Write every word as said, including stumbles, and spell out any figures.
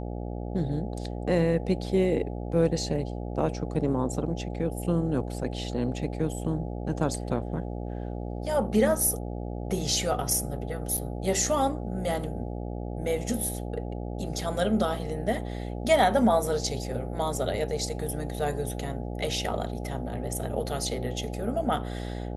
Hı hı. Ee, peki böyle şey daha çok hani manzara mı çekiyorsun yoksa kişileri mi çekiyorsun? Ne tarz fotoğraflar? Ya biraz değişiyor aslında, biliyor musun? Ya şu an yani mevcut imkanlarım dahilinde genelde manzara çekiyorum. Manzara ya da işte gözüme güzel gözüken eşyalar, itemler vesaire, o tarz şeyleri çekiyorum ama